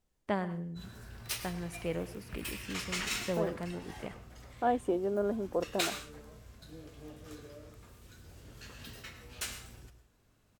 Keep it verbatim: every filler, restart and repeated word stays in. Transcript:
tan, tan asquerosos que ellos sí se, se Ay, vuelcan donde sea. ay, sí, a ellos no les importa nada.